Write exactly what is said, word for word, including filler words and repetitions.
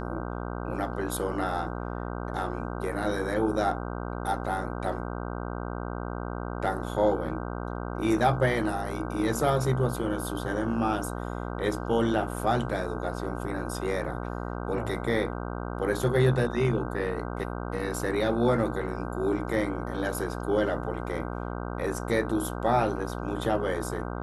una persona um, llena de deuda a tan, tan, tan joven. Y da pena, y, y esas situaciones suceden más es por la falta de educación financiera. Porque que, por eso que yo te digo que, que, que sería bueno que lo inculquen en las escuelas, porque es que tus padres muchas veces